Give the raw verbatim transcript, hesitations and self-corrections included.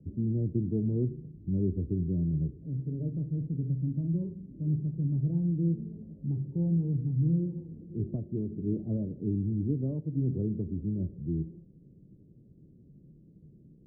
Es un general tiempo cómodos, no deja de ser un tema menor. En general pasa esto que pasa en Pandó, son espacios más grandes, más cómodos, más nuevos. Espacios, eh, a ver, el Ministerio de Trabajo tiene cuarenta oficinas de